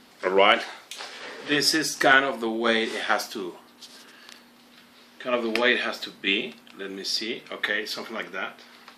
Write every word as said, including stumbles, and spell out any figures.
Alright, this is kind of the way it has to kind of the way it has to be. Let me see. Okay, something like that.